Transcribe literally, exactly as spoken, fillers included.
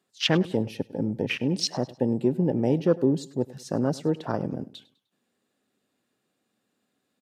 Championship ambitions had been given a major boost with Senna's retirement.